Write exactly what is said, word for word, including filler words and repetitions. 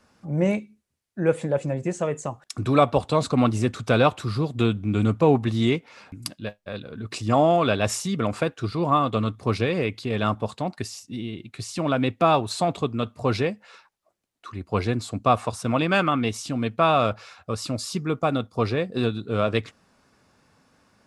mais le, la finalité, ça va être ça. D'où l'importance, comme on disait tout à l'heure, toujours de, de ne pas oublier la, la, le client, la, la cible, en fait, toujours hein, dans notre projet, et qu'elle est importante, que si, que si on ne la met pas au centre de notre projet, tous les projets ne sont pas forcément les mêmes, hein, mais si on met pas, euh, si on cible pas notre projet euh, euh, avec